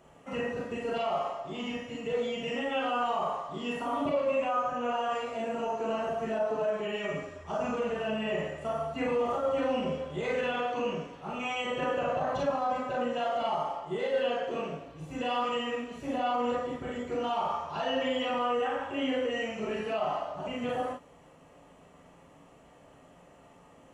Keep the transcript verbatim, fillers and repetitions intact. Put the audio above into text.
ഈജിപ്തിന്റെ ഈ ദിനങ്ങളാണോ, ഈ സംഭവവികാസങ്ങളാണ് എന്ന് നമുക്ക് മനസ്സിലാക്കുവാൻ കഴിയും. അതുകൊണ്ട് തന്നെ സത്യവും അസത്യവും ഏതൊരാൾക്കും അങ്ങേയറ്റത്തെ പക്ഷപാതിത്വമില്ലാത്ത ഏതൊരാൾക്കും ഇസ്ലാമിനെയും ഇസ്ലാം ഉയർത്തിപ്പിടിക്കുന്ന ആത്മീയമായ രാഷ്ട്രീയത്തെയും കുറിച്ച് അതിന്റെ